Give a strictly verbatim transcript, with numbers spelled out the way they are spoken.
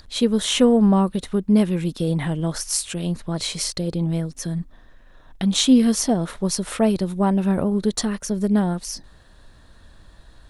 She was sure Margaret would never regain her lost strength while she stayed in Wilton, and she herself was afraid of one of her old attacks of the nerves.